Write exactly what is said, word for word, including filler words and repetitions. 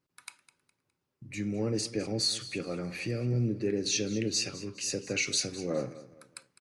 Du moins l'espérance, soupira l'infirme, ne délaisse jamais le cerveau qui s'attache au savoir.